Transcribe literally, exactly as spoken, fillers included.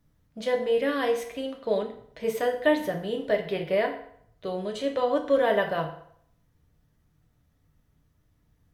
जब मेरा ice cream cone फिसल कर जमीन पर गिर गया तो मुझे बहुत बुरा लगा।